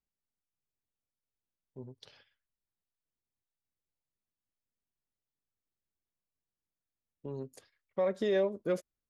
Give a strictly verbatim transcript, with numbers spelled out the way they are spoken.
Uhum. Uhum. Fala que eu, eu